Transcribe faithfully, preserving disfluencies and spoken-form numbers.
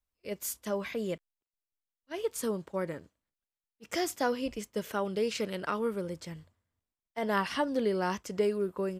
It's Tawheed. Why it's so important? Because Tawheed is the foundation in our religion. And Alhamdulillah, today we're going